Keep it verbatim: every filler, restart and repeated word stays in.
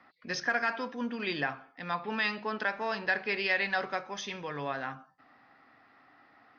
Deskargatu puntu lila. Emakumeen kontrako indarkeriaren aurkako sinboloa da.